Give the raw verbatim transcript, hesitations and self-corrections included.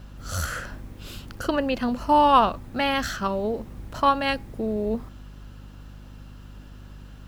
คือมันมีทั้งพ่อแม่เขาพ่อแม่กู